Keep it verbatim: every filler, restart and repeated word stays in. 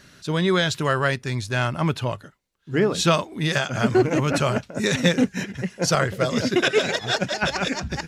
So when you ask, do I write things down? I'm a talker. Really? So, yeah, I'm, I'm a talker. Yeah. Sorry, fellas.